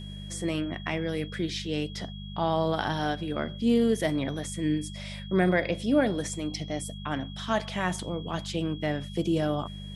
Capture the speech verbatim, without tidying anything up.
listening. I really appreciate all of your views and your listens. Remember, if you are listening to this on a podcast or watching the video